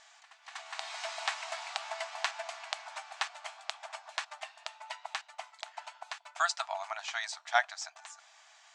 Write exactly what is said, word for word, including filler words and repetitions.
First of all, I'm going to show you subtractive synthesis.